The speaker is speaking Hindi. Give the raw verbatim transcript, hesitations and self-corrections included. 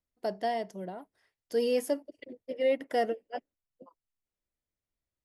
पता है थोड़ा। तो ये सब इंटीग्रेट कर।